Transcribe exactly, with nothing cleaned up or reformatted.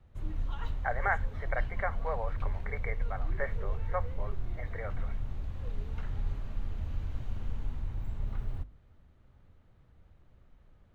Además, se practican juegos como cricket, baloncesto, softball, entre otros.